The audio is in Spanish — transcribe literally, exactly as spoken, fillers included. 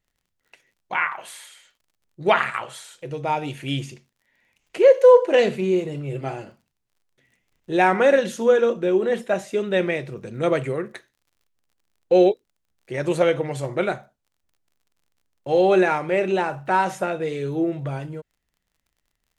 Wow. Wow. Esto está difícil. ¿Qué tú prefieres, mi hermano? ¿Lamer el suelo de una estación de metro de Nueva York? O, que ya tú sabes cómo son, ¿verdad? O lamer la taza de un baño.